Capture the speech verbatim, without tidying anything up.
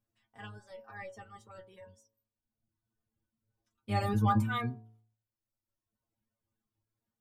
And I was like, all right, send my father D Ms. Yeah, there was one time